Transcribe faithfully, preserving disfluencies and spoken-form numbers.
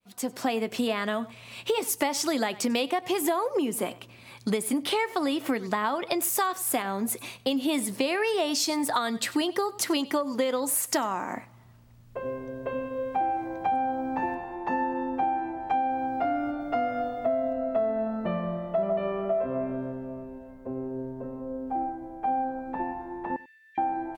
to play the piano. He especially liked to make up his own music. Listen carefully for loud and soft sounds in his variations on Twinkle, Twinkle, Little Star.